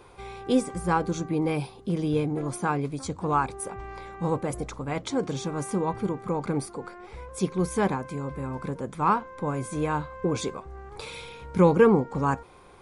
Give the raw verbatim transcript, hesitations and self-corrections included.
iz zadužbine Ilije Milosavljevića Kolarca. Ovo pesničko veče održava se u okviru programskog ciklusa Radio Beograda dva Poezija uživo. Program u Kolarcu